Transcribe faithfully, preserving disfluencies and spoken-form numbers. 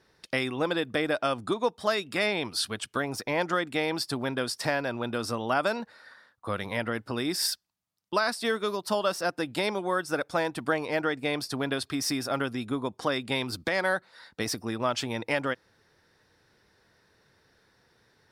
A limited beta of Google Play Games, which brings Android games to Windows ten and Windows eleven. Quoting Android Police, last year, Google told us at the Game Awards that it planned to bring Android games to Windows P Cs under the Google Play Games banner, basically launching an Android